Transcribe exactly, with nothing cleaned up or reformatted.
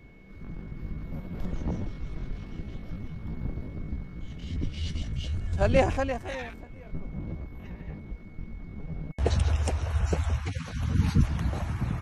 خليها خليها خليها